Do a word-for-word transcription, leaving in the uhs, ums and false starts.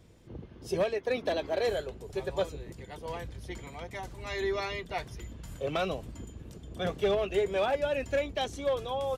Si vale treinta la carrera, loco, ¿qué no, te pasa? ¿Qué acaso vas en triciclo? ¿No ves que vas con aire y vas en taxi? Hermano, pero qué onda, ¿me vas a llevar en treinta sí o no?